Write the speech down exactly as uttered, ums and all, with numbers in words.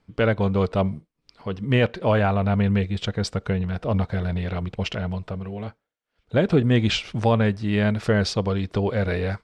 belegondoltam, hogy miért ajánlanám én mégiscsak ezt a könyvet, annak ellenére, amit most elmondtam róla. Lehet, hogy mégis van egy ilyen felszabadító ereje